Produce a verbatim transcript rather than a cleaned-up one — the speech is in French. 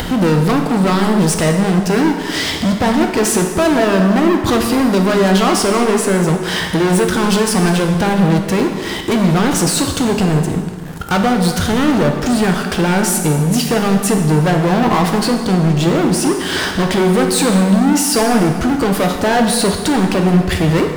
de Vancouver jusqu'à Edmonton, il paraît que ce n'est pas le même profil de voyageurs selon les saisons. Les étrangers sont majoritaires l'été et l'hiver, c'est surtout les Canadiens. À bord du train, il y a plusieurs classes et différents types de wagons en fonction de ton budget aussi. Donc les voitures lits sont les plus confortables, surtout en cabine privée.